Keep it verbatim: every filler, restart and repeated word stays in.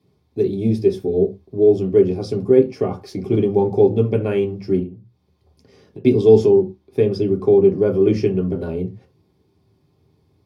that he used this for, Walls and Bridges, has some great tracks, including one called Number Nine Dream. The Beatles also famously recorded Revolution Number Nine.